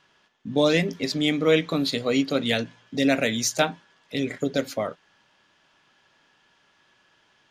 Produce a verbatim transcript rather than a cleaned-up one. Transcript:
Boden es miembro del consejo editorial de la revista "El Rutherford".